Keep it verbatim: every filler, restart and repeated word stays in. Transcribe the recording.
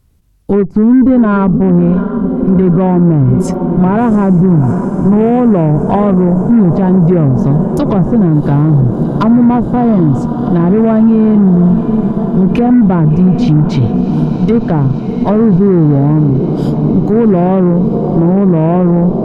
Otu ndị na-abụghị ndị gọọmentị mahadum na ụlọ ọrụ nnyocha ndị ọzọ. Tụkwasị na nke ahụ, amụma sayensị na-arịwanye elu nke mba dị iche iche, dịka ọrụ zuru ụwa ọnụ nke ụlọ ọrụ na ụlọ ọrụ